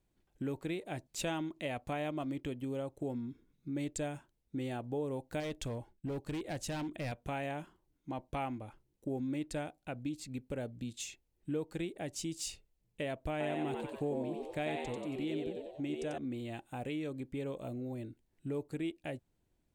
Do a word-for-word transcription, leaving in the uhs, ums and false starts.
Lokri acham e apaya mamit ojura kuom mita mia aboro kaeto lokri acham e apaya mapamba kuom mita abich gi prabich. Lokri achich e apaya ma Kikomi kaeto iriemb mita mia ariyo gi piero ang'wen. Lokri